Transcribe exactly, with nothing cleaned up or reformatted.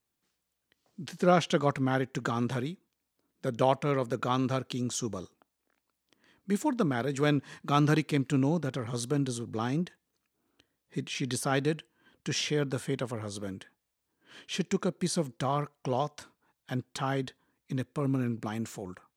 Dhritarashtra got married to Gandhari, the daughter of the Gandhar king Subal. Before the marriage, when Gandhari came to know that her husband is blind, she decided to share the fate of her husband. She took a piece of dark cloth and tied in a permanent blindfold.